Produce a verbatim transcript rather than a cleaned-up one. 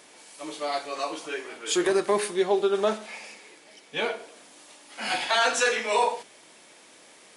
How much I thought that was thirty minutes. Should we get the both of you holding them up? Yeah. I can't anymore.